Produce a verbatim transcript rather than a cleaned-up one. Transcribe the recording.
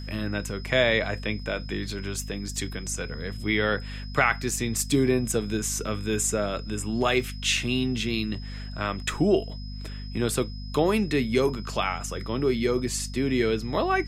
and that's okay. I think that these are just things to consider. If we are practicing students of this of this uh, this life-changing um, tool, you know, so going to yoga class, like going to a yoga studio, is more like